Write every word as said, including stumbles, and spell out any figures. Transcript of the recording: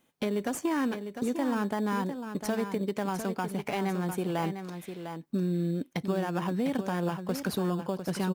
Eli tosiaan, Eli tosiaan jutellaan tänään, jutellaan tänään sovittiin jutellaan sun kanssa ehkä enemmän silleen, enemmän silleen mm, että voidaan mm, vähän vertailla, koska sulla on tosiaan